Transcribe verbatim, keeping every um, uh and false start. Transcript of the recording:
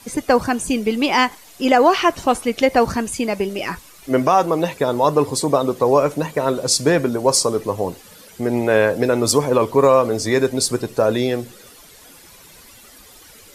ستة وخمسين بالمئة إلى واحد فاصلة ثلاثة وخمسين بالمئة. من بعد ما بنحكي عن معدل الخصوبة عند الطوائف نحكي عن الأسباب اللي وصلت لهون، من من النزوح إلى القرى، من زيادة نسبة التعليم،